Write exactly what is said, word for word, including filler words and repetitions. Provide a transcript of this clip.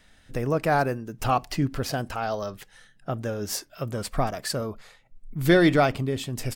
they look at in the top two percentile of of those of those products. So very dry conditions